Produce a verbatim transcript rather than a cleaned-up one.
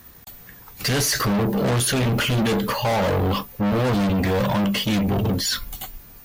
This group also included Carl Wallinger on keyboards.